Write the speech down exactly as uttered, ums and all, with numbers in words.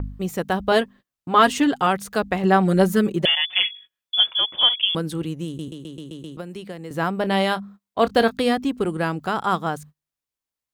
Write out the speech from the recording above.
عالمی سطح پر martial arts کا پہلا منظم ادارہ منظوری دی، بندی کا نظام بنایا اور ترقیاتی پروگرام کا آغاز کیا۔